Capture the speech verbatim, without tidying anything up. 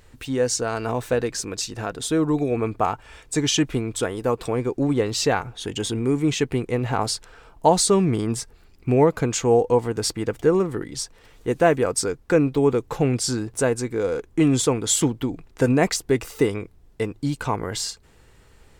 U P S 啊，然后 FedEx 什么其他的。所以如果我们把这个 shipping 转移到同一个屋檐下，所以就是 moving shipping in-house also means more control over the speed of deliveries， 也代表着更多的控制在这个运送的速度。The next big thing in e-commerce